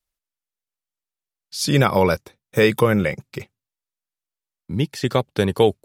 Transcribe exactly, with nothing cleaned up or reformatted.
Sinä olet heikoin lenkki. Miksi kapteeni Koukku